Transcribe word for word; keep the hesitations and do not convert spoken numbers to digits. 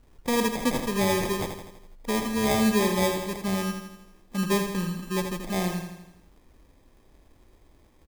For the sister roses, go to the reindeer laid with him, and with them little Pen.